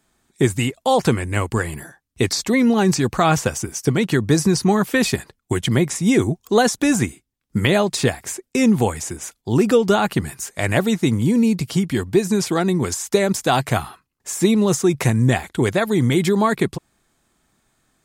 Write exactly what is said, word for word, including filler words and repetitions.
is the ultimate no-brainer. It streamlines your processes to make your business more efficient, which makes you less busy. Mail checks, invoices, legal documents, and everything you need to keep your business running with Stamps dot com. Seamlessly connect with every major marketplace.